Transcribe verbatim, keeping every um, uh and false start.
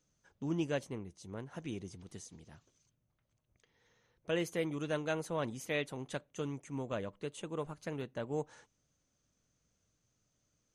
논의가 진행됐지만 합의에 이르지 못했습니다. 팔레스타인 요르단강 서안 이스라엘 정착존 규모가 역대 최고로 확장됐다고